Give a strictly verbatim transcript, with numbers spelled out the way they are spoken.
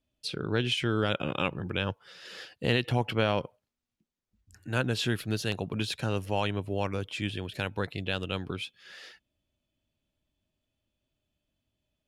or Register, I, I don't remember now. And it talked about, not necessarily from this angle, but just kind of the volume of water that's using was kind of breaking down the numbers.